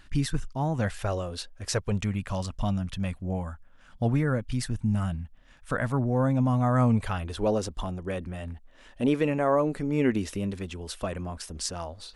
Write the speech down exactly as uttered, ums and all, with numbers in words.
peace with all their fellows, except when duty calls upon them to make war, while we are at peace with none, forever warring among our own kind as well as upon the red men, and even in our own communities the individuals fight amongst themselves.